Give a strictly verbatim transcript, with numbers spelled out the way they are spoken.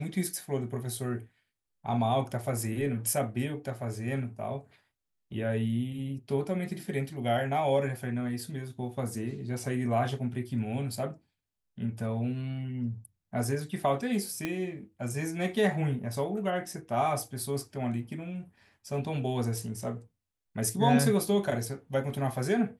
muito isso que você falou do professor amar o que tá fazendo, de saber o que tá fazendo e tal. E aí, totalmente diferente o lugar. Na hora, eu já falei, não, é isso mesmo que eu vou fazer. Já saí de lá, já comprei kimono, sabe? Então, às vezes o que falta é isso. Você, às vezes não é que é ruim, é só o lugar que você tá, as pessoas que estão ali que não são tão boas assim, sabe? Mas que bom que você É. gostou, cara. Você vai continuar fazendo?